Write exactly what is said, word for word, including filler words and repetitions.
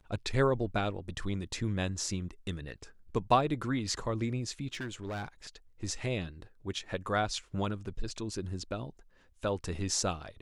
A terrible battle between the two men seemed imminent, but by degrees Carlini's features relaxed. His hand, which had grasped one of the pistols in his belt, fell to his side,